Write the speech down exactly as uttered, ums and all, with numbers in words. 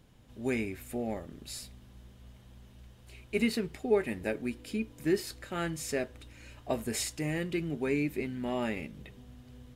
waveforms. It is important that we keep this concept of the standing wave in mind.